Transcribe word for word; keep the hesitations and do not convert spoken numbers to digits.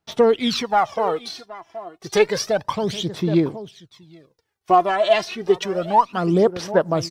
Stir each of our hearts to take a step closer to you. Father, I ask you that you would anoint my lips, that my